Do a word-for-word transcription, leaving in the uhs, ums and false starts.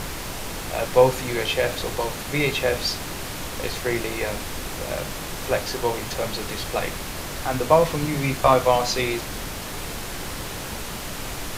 uh, both U H Fs or both V H Fs is really uh, uh, flexible in terms of display. And the Baofeng U V five R C